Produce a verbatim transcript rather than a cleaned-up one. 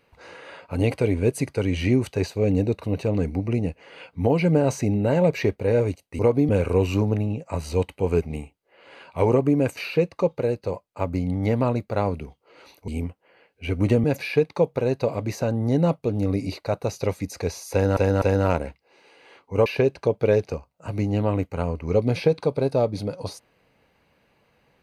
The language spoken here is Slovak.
A niektorí vedci, ktorí žijú v tej svojej nedotknuteľnej bubline, môžeme asi najlepšie prejaviť tým, urobíme rozumný a zodpovedný. A urobíme všetko preto, aby nemali pravdu. Tým, že budeme všetko preto, aby sa nenaplnili ich katastrofické scenáre. Urobíme všetko preto, aby nemali pravdu. Urobíme všetko preto, aby sme ostali.